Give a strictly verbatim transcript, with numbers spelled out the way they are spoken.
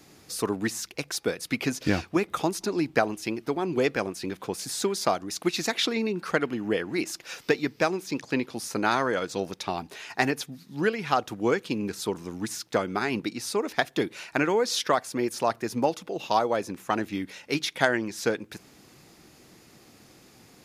sort of risk experts, because yeah. we're constantly balancing, the one we're balancing, of course, is suicide risk, which is actually an incredibly rare risk, but you're balancing clinical scenarios all the time. And it's really hard to work in the sort of the risk domain, but you sort of have to. And it always strikes me, it's like there's multiple highways in front of you, each carrying a certain